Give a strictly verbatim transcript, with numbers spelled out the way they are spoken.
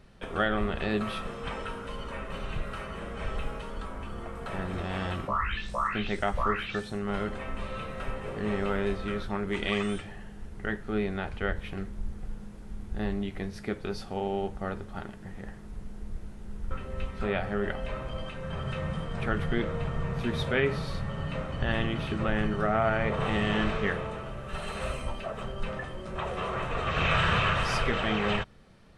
Right on the edge. And then you can take off first person mode. Anyways, you just want to be aimed directly in that direction. And you can skip this whole part of the planet right here. So yeah, here we go. Charge boot through space, and you should land right in here. Skipping